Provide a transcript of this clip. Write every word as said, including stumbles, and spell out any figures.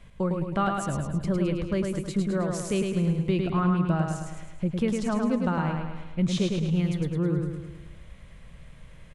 Or he thought so, until he had placed the two girls safely in the big omnibus, had kissed Helen goodbye, and shaken hands with Ruth.